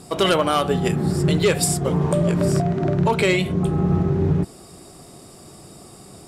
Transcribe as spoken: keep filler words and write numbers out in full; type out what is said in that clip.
Otra rebanada de Jeffs. En Jeffs, perdón, Jeffs. Ok.